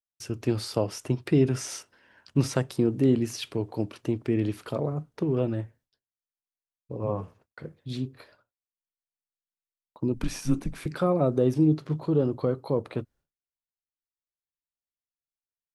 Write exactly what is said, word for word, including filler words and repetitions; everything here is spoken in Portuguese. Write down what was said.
Eu tenho só os temperos no saquinho deles. Tipo, eu compro tempero e ele fica lá à toa, né? Ó, fica a dica. Quando eu preciso, eu tenho que ficar lá dez minutos procurando qual é qual, porque